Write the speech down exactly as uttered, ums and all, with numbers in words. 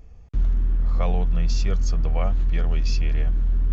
холодное сердце два первая серия